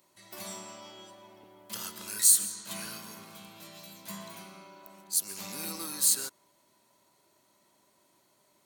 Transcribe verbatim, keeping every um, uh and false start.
Так несуттєво змінилися.